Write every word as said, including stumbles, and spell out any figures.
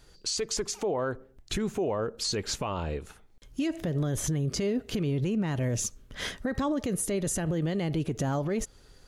six six four, two four six five. You've been listening to Community Matters. Republican State Assemblyman Andy Goodell